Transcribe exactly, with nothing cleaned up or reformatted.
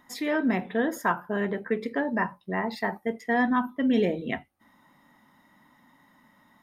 Terrestrial metal suffered a critical backlash at the turn of the millennium.